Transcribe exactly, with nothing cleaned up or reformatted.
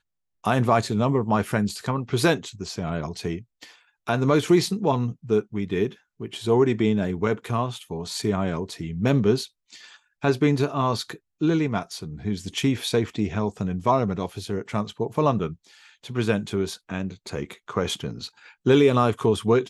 I invited a number of my friends to come and present to the C I L T. And the most recent one that we did, which has already been a webcast for C I L T members, has been to ask Lily Matson, who's the Chief Safety, Health and Environment Officer at Transport for London, to present to us and take questions. Lily and I, of course, worked